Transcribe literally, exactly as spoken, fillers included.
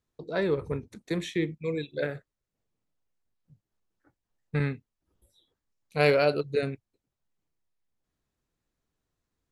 ايوه كنت بتمشي بنور الله. امم. ايوه قاعد قدام.